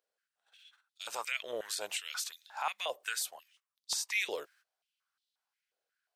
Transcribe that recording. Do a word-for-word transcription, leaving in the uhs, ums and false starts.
I thought that one was interesting. How about this one? Steelers.